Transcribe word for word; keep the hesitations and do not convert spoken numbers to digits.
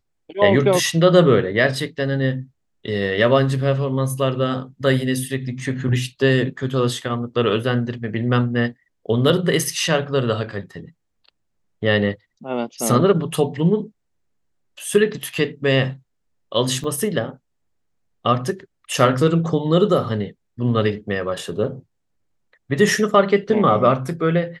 Ya Yok yurt yok. dışında da böyle. Gerçekten hani e, yabancı performanslarda da yine sürekli küfür işte kötü alışkanlıkları özendirme bilmem ne. Onların da eski şarkıları daha kaliteli. Yani Evet evet. sanırım bu toplumun sürekli tüketmeye alışmasıyla artık şarkıların konuları da hani bunlara gitmeye başladı. Bir de şunu fark ettin Hı mi abi? hı. Artık böyle